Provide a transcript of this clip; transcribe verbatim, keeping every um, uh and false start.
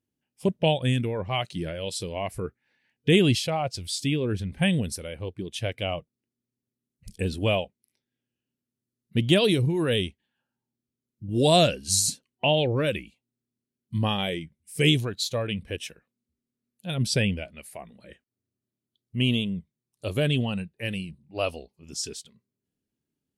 football and or hockey. I also offer daily shots of Steelers and Penguins that I hope you'll check out as well. Miguel Yajure was already my favorite starting pitcher. And I'm saying that in a fun way, meaning of anyone at any level of the system.